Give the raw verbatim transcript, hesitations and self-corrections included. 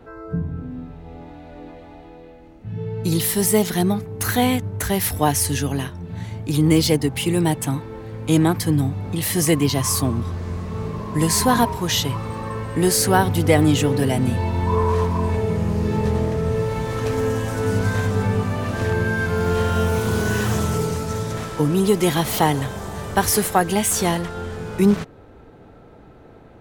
Il faisait vraiment très très froid ce jour-là. Il neigeait depuis le matin et maintenant il faisait déjà sombre. Le soir approchait, le soir du dernier jour de l'année. Au milieu des rafales, par ce froid glacial, une